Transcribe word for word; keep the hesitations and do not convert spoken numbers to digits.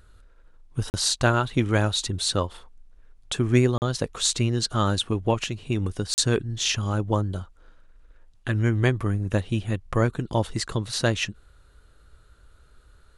With a start he roused himself, to realise that Christina's eyes were watching him with a certain shy wonder, and remembering that he had broken off his conversation.